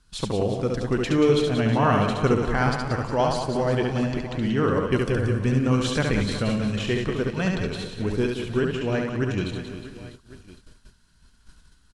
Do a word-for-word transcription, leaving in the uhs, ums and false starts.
that the Quichuas and Aymaras could have passed across the wide Atlantic to Europe if there had been no stepping stone in the shape of Atlantis with its bridge-like ridges.